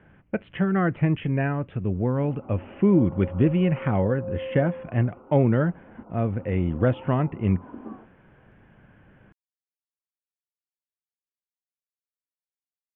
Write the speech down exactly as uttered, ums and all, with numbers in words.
Let's turn our attention now to the world of food with Vivian Howard, the chef and owner of a restaurant in